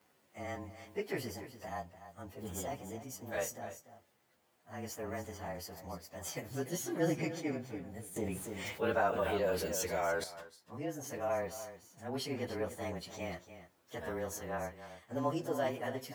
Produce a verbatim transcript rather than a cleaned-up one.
And Victor's isn't bad on fifty-second. They do some nice stuff. Right. I guess their rent is higher, so it's more expensive. But there's some really good Cuban food in this city. What about mojitos and cigars? Mojitos and cigars. I wish you could get the real thing, but you can't. Get the real cigar. And the mojitos, I, I the two